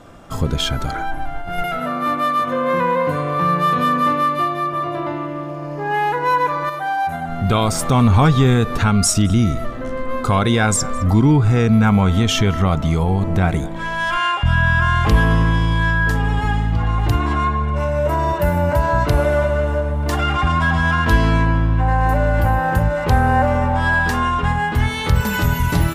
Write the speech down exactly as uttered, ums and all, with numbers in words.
خودش ندارم. داستان‌های تمثیلی، کاری از گروه نمایش رادیو دری.